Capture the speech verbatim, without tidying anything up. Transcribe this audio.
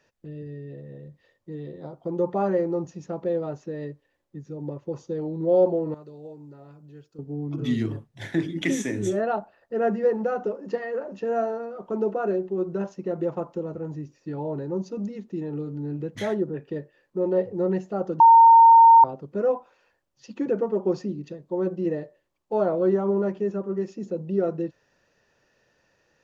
Eh, eh, a quanto pare non si sapeva se insomma fosse un uomo o una donna a un certo punto. Cioè. Oddio, in che Sì, sì, senso? era, era diventato, cioè, era- c'era, a quanto pare può darsi che abbia fatto la transizione, non so dirti nello- nel dettaglio perché non è, non è stato dichiarato, però si chiude proprio così, cioè come a dire, ora vogliamo una chiesa progressista, Dio ha detto